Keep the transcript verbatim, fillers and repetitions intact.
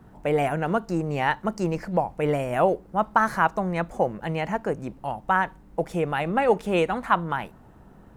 ไปแล้วนะเมื่อกี้เนี้ยเมื่อกี้นี้คือบอกไปแล้วว่าป้าครับตรงเนี้ยผมอันเนี้ยถ้าเกิดหยิบออกป้าโอเคไหมไม่โอเคต้องทำใหม่